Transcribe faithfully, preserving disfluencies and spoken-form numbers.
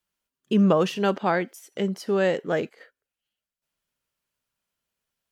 emotional parts into it, like